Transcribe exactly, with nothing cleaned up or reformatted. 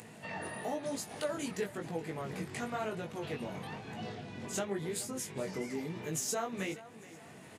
Almost thirty different Pokemon could come out of the Pokeball. Some were useless, like Goldeen, and some made